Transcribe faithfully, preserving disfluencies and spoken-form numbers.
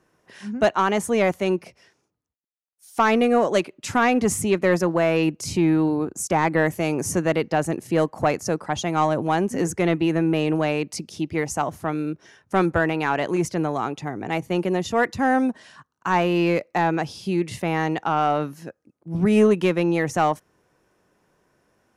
Mm-hmm. But honestly, I think finding a, like trying to see if there's a way to stagger things so that it doesn't feel quite so crushing all at once is going to be the main way to keep yourself from from burning out, at least in the long term. And I think in the short term, I am a huge fan of really giving yourself